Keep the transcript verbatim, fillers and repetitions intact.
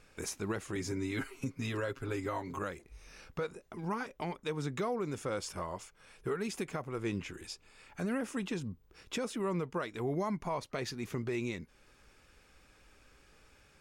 This, the referees in the, in the Europa League aren't great. But right on, there was a goal in the first half. There were at least a couple of injuries. And the referee just... Chelsea were on the break. There were one pass basically from being in.